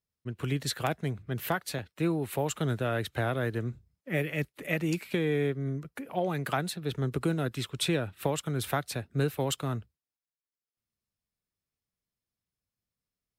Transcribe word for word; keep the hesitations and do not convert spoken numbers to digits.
men politisk retning. Men fakta, det er jo forskerne, der er eksperter i dem. Er, er, er det ikke øh, over en grænse, hvis man begynder at diskutere forskernes fakta med forskeren?